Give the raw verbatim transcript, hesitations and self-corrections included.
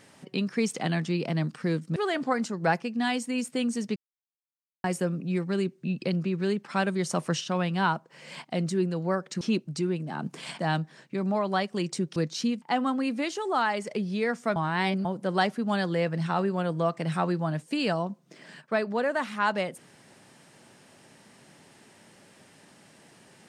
increased energy and improved. It's really important to recognize these things is because them you're really and be really proud of yourself for showing up and doing the work to keep doing them. Them you're more likely to achieve. And when we visualize a year from now, the life we want to live and how we want to look and how we want to feel, right? What are the habits